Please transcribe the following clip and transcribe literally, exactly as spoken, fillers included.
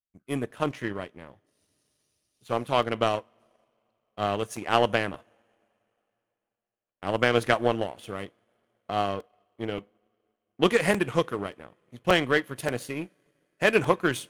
in the country right now. So I'm talking about, uh, let's see, Alabama. Alabama's got one loss, right? Uh, you know, look at Hendon Hooker right now. He's playing great for Tennessee. Hendon Hooker's